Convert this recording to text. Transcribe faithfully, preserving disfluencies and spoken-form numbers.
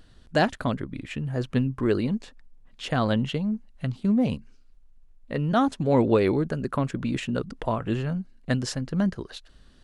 That contribution has been brilliant, challenging, and humane, and not more wayward than the contribution of the partisan and the sentimentalist.